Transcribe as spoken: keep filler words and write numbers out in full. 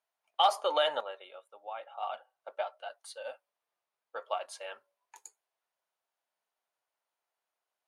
"Ask the landlady of the White Hart about that, sir," replied Sam.